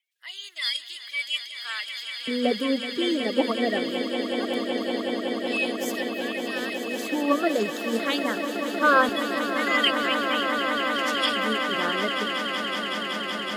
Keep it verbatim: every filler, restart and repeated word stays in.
ꯑꯩꯅ ꯑꯩꯒꯤ ꯀ꯭ꯔꯦꯗꯤꯠ ꯀꯥꯔꯗꯀꯤ ꯂꯗꯨ ꯄꯤꯅꯕ ꯍꯣꯠꯅꯔꯝꯃꯤ꯫ ꯏꯁꯨ ꯑꯃ ꯂꯩꯈꯤ ꯍꯥꯏꯅ ꯍꯥꯟꯅ ꯈꯟꯅꯔꯒ ꯑꯩꯒꯤ ꯏꯔꯥꯜ ꯅꯠꯇꯦ꯫